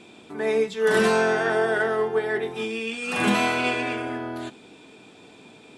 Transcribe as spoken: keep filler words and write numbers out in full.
major, where to E,